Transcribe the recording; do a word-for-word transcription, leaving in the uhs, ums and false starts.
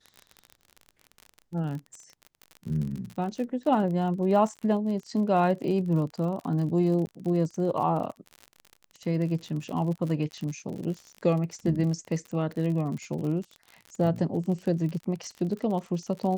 Evet. Hmm. Bence güzel. Yani bu yaz planı için gayet iyi bir rota. Hani bu yıl bu yazı a, şeyde geçirmiş, Avrupa'da geçirmiş oluruz. Görmek istediğimiz festivalleri görmüş oluruz. Zaten uzun süredir gitmek istiyorduk ama fırsat olmadı.